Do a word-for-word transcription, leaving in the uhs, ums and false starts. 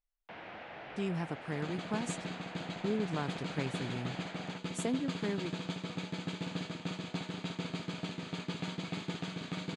Do you have a prayer request? We would love to pray for you. Send your prayer request.